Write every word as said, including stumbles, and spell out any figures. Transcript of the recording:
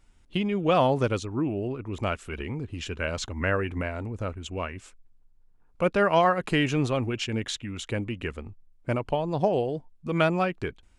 He knew well that as a rule it was not fitting that he should ask a married man without his wife. But there are occasions on which an excuse can be given, and upon the whole the men liked it.